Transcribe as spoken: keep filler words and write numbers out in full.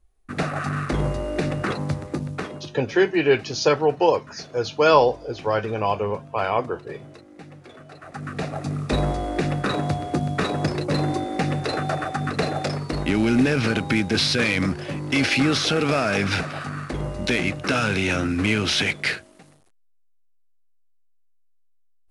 He contributed to several books, as well as writing an autobiography. You will never be the same if you survive the Italian music.